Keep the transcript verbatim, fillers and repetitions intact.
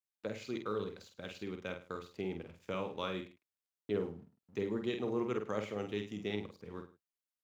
Especially early, especially with that first team, and it felt like, you know, they were getting a little bit of pressure on JT Daniels. They were